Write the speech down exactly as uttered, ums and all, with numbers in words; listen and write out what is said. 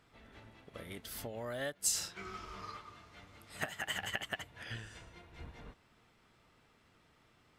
Wait for it.